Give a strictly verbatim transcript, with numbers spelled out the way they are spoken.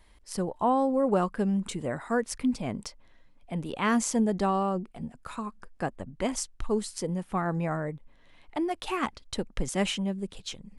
So all were welcome to their heart's content, and the ass and the dog and the cock got the best posts in the farmyard, and the cat took possession of the kitchen.